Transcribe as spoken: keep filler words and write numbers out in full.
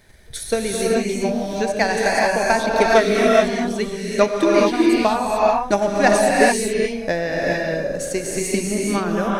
Tout ça, les élus qui vont jusqu'à la station pompage et qui reviennent au musée. Donc, tous les gens du port n'auront plus à subir euh, ces, ces, ces mouvements-là.